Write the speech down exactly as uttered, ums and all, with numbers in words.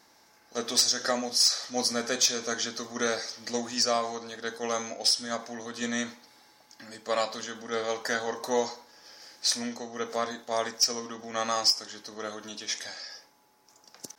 Letos řeka moc, moc neteče, takže to bude dlouhý závod, někde kolem osmi a půl hodiny. Vypadá to, že bude velké horko, slunko bude pálit celou dobu na nás, takže to bude hodně těžké.